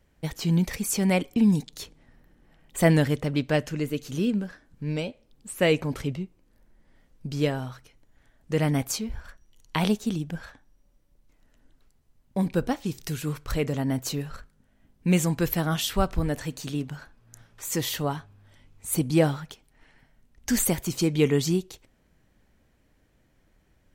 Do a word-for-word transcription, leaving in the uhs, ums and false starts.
vertu nutritionnelle unique. Ça ne rétablit pas tous les équilibres, mais ça y contribue. Björg, de la nature à l'équilibre. On ne peut pas vivre toujours près de la nature, mais on peut faire un choix pour notre équilibre. Ce choix, c'est Björg, tout certifié biologique,